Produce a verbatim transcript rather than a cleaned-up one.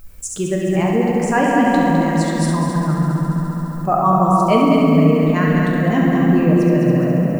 It's given the added excitement of the Master's homecoming, for almost anything may have happened to them that years went away.